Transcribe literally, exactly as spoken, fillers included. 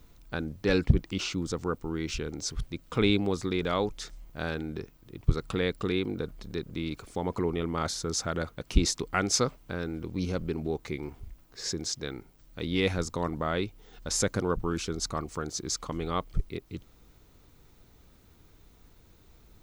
and dealt with issues of reparations. The claim was laid out, and it was a clear claim that the, the former colonial masters had a, a case to answer, and we have been working since then. A year has gone by. A second reparations conference is coming up. It, it